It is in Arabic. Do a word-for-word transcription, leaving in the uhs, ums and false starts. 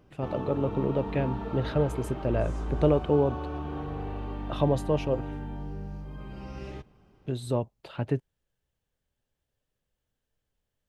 فهتأجر لك الأوضة بكام؟ من خمس لست آلاف في تلات أوض خمستاشر. بالظبط. هتت